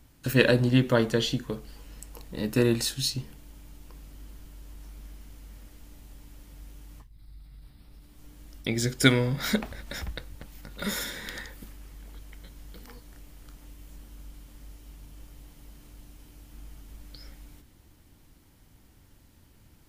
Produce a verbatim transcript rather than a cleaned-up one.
Ça fait annihiler par Itachi, quoi. Et tel est le souci. Exactement.